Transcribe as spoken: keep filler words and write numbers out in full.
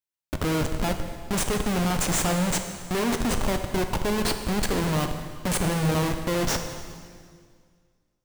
The fact mistaking the Nazi silence raised his head to a close, brutal laugh, considering the loud voice.